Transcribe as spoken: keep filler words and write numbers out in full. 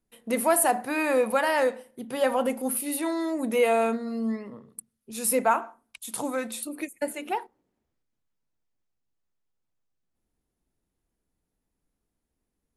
Des fois, ça peut, euh, voilà, euh, il peut y avoir des confusions ou des, euh, je sais pas. Tu trouves, tu trouves que c'est assez clair?